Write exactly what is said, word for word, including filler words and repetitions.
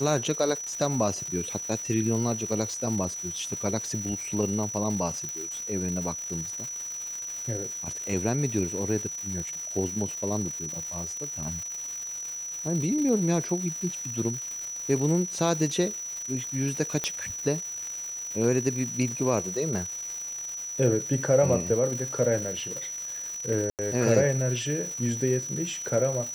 Milyarlarca galaksiden bahsediyoruz. Hatta trilyonlarca galaksiden bahsediyoruz. İşte galaksi bulutsularından falan bahsediyoruz evrene baktığımızda. Evet. Artık evren mi diyoruz oraya da bilmiyorum. Çünkü kozmos falan da diyorlar bazıları da hani. Hani bilmiyorum ya, çok ilginç bir durum. Ve bunun sadece yüzde kaçı kütle? Öyle de bir bilgi vardı değil mi? Evet, bir kara Ee, madde var, bir de kara enerji var. Ee, Kara evet. enerji yüzde yetmiş, kara madde